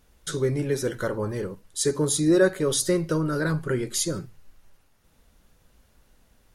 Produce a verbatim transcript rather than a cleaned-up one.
Juveniles del Carbonero se considera que ostenta una gran proyección.